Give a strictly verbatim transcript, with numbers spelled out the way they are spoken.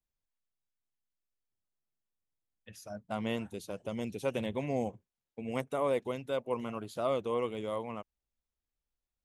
Exactamente, exactamente. O sea, tener como, como un estado de cuenta pormenorizado de todo lo que yo hago con la